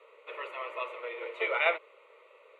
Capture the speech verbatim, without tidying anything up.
the first time I saw somebody do it too. I haven't